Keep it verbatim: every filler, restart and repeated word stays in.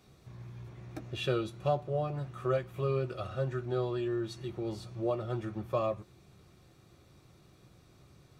It shows pump one, correct fluid, one hundred milliliters equals one hundred five.